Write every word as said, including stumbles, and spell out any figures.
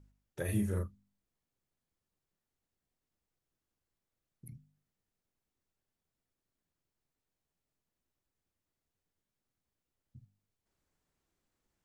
Terrível.